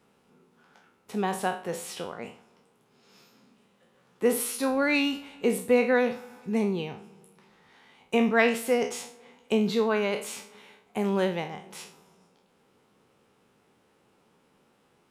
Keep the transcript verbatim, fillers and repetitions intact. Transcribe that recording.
to mess up this story. This story is bigger than you. Embrace it, enjoy it, and live in it.